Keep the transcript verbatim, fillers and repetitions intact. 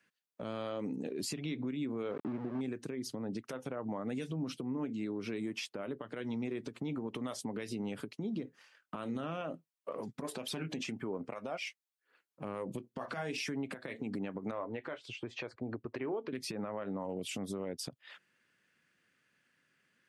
Сергея Гуриева и Эмиля Трейсмана «Диктатор обмана». Я думаю, что многие уже ее читали. По крайней мере, эта книга вот у нас в магазине «Эхо книги», она просто абсолютный чемпион продаж. Вот пока еще никакая книга не обогнала. Мне кажется, что сейчас книга «Патриот» Алексея Навального, вот что называется,